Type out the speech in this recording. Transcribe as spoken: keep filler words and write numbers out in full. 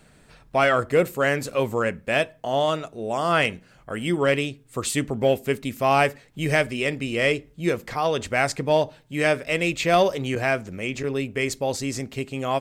by our good friends over at BetOnline. Are you ready for Super Bowl fifty-five? You have the N B A, you have college basketball, you have N H L, and you have the Major League Baseball season kicking off